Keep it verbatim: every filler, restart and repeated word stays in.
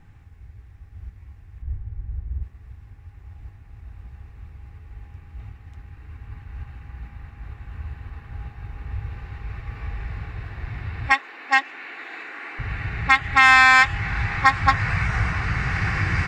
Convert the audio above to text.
Ha ha ha ha ha.